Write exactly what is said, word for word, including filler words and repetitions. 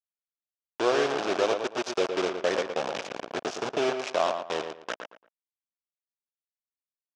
Terrarium is a relatively circular crater formation with a simple, sharp edge.